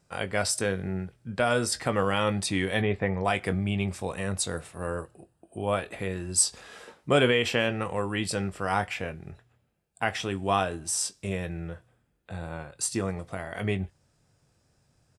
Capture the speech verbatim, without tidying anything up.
Augustine does come around to anything like a meaningful answer for what his motivation or reason for action actually was in uh, stealing the player. I mean,